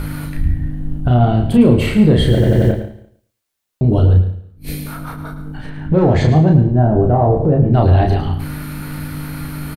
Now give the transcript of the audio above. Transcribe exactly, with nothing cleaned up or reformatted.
呃，最有趣的是中国问，问我什么问题呢？我到会员频道给大家讲啊。